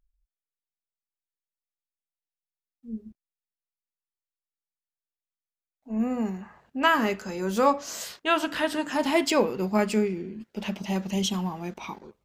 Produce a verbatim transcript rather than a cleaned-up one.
嗯。嗯，那还可以。有时候要是开车开太久了的话，就不太不太不太想往外跑了。